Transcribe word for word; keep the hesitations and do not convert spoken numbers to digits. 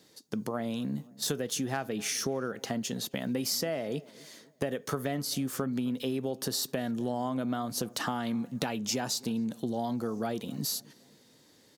the brain so that you have a shorter attention span. They say that it prevents you from being able to spend long amounts of time digesting longer writings.